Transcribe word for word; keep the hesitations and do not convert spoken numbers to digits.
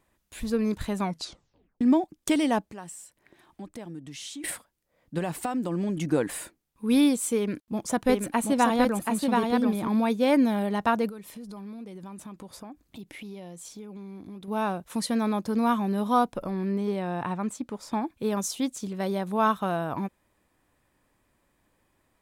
plus omniprésente. Quelle est la place, en termes de chiffres, de la femme dans le monde du golf ? Oui, c'est bon, ça peut être assez bon, variable, être en, assez variable pays, mais en moyenne, euh, la part des golfeuses dans le monde est de vingt-cinq pour cent. Et puis, euh, si on, on doit fonctionner en entonnoir en Europe, on est euh, à vingt-six pour cent. Et ensuite, il va y avoir... Euh, en